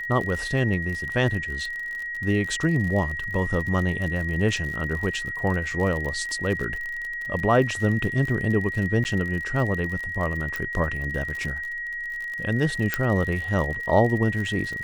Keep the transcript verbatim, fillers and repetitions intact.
Notwithstanding these advantages, the extreme want both of money and ammunition under which the Cornish royalists laboured obliged them to enter into a convention of neutrality with the parliamentary party in Devonshire, and this neutrality held all the winter season,